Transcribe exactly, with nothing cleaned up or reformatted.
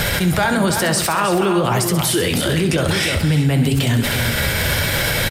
Mine børn hos deres far og Ole udrejste, det betyder ikke noget, ligeglad, men man vil gerne.